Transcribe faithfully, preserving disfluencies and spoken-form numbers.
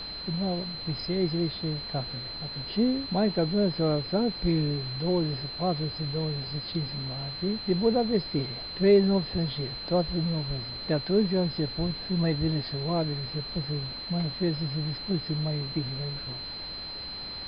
Uma deficiência este café. Atunci mai cabinet s-a lăsat pe douăzeci și patru douăzeci și cinci martie de Budapestie. Trei nopți în șir, toate nu au văzut. De atunci a început să mai vină și oameni, a început să manifeste, să discuții mai bine, mai ușor.